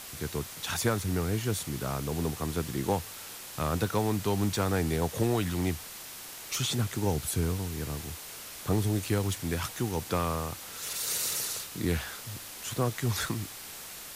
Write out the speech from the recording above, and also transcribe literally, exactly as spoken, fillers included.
이렇게 또 자세한 설명을 해주셨습니다. 너무너무 감사드리고, 아, 안타까운 또 문자 하나 있네요. 공오일육 님, 출신 학교가 없어요. 이라고. 방송에 기여하고 싶은데 학교가 없다. 예. 초등학교는